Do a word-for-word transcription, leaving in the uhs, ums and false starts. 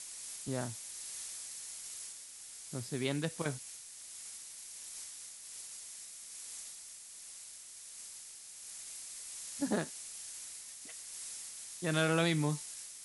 Ya. Entonces, bien después. Ya no era lo mismo.